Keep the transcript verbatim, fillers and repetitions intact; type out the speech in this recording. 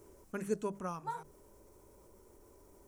มันคือตัวปลอมครับ